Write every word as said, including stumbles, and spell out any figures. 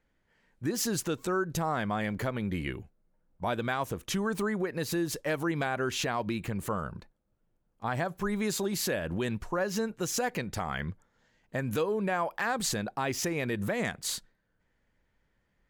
This is the third time I am coming to you. By the mouth of two or three witnesses, every matter shall be confirmed. I have previously said, when present the second time, and though now absent, I say in advance,